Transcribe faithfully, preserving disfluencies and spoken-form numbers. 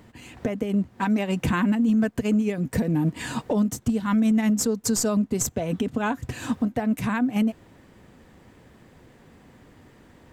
bei den Amerikanern immer trainieren können. Und die haben ihnen sozusagen das beigebracht. Und dann kam eine